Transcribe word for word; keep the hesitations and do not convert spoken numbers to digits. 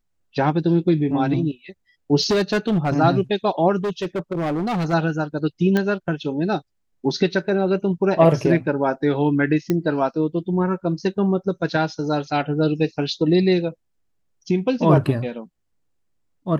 जहाँ पे तुम्हें कोई बीमारी हम्म नहीं है, उससे अच्छा तुम हम्म हजार हम्म। रुपए का और दो चेकअप करवा लो ना, हजार हजार का तो तीन हजार खर्च होंगे ना। उसके चक्कर में अगर तुम पूरा और एक्सरे क्या। करवाते हो, मेडिसिन करवाते हो, तो तुम्हारा कम से कम मतलब पचास हजार साठ हजार रुपए खर्च तो ले लेगा। सिंपल सी और बात मैं क्या। कह रहा हूँ। और